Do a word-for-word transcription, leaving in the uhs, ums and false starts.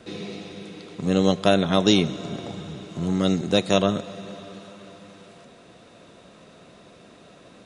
ومنهم من قال عظيم، ومن ذكر